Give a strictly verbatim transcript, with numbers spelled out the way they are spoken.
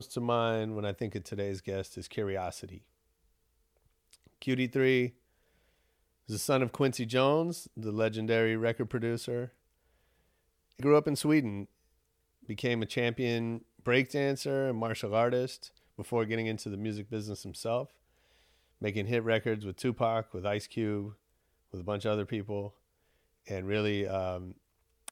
to mind when I think of today's guest is Curiosity. Q D three is the son of Quincy Jones, the legendary record producer. He grew up in Sweden, became a champion breakdancer and martial artist before getting into the music business himself, making hit records with Tupac, with Ice Cube, with a bunch of other people, and really um,